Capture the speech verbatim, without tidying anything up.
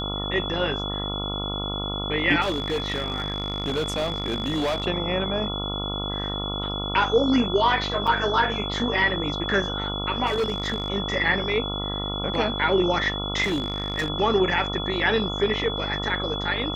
It does. But yeah, that was a good show. Yeah, that sounds good. Do you watch any anime? I only watched, I'm not gonna lie to you, two animes because I'm not really too into anime. Okay. But I only watched two. And one would have to be, I didn't finish it, but Attack on the Titans.